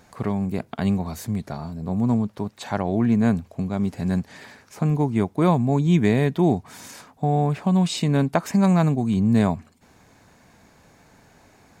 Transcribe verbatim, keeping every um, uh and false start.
그런 게 아닌 것 같습니다. 너무너무 또 잘 어울리는 공감이 되는 선곡이었고요. 뭐 이 외에도 어, 현호 씨는 딱 생각나는 곡이 있네요.